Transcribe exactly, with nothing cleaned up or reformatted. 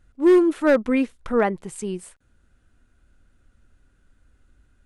Room for a brief parenthesis.